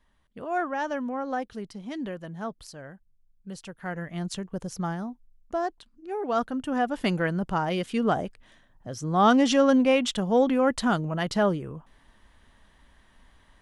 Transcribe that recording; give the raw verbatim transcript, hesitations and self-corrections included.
"You're rather more likely to hinder than help, sir," Mister Carter answered with a smile. "But you're welcome to have a finger in the pie if you like, as long as you'll engage to hold your tongue when I tell you."